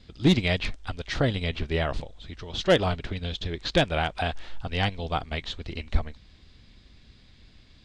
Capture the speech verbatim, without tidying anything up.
the leading edge and the trailing edge of the aerofoil. So you draw a straight line between those two, extend that out there, and the angle that makes with the incoming